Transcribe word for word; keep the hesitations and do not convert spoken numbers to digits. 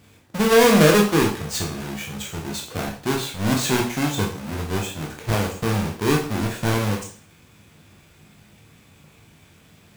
There are medical considerations for this practice. Researchers at the University of California, Berkeley found that